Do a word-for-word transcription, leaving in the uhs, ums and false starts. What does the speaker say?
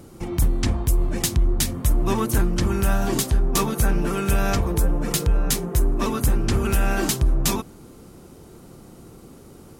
Bobo Tandula, Bobo Tandula, Bobo Tandula.